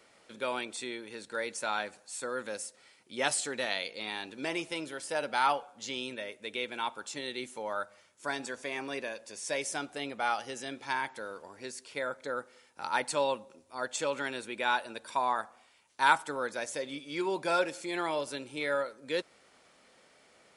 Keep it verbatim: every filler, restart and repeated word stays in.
Going to his grade five service yesterday, and many things were said about Gene. They they gave an opportunity for friends or family to, to say something about his impact or, or his character. Uh, I told our children as we got in the car afterwards, I said, you, you will go to funerals and hear good